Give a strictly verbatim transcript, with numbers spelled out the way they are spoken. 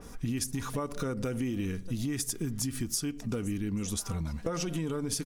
Есть нехватка доверия, есть дефицит доверия между сторонами. Также Генеральный секретарь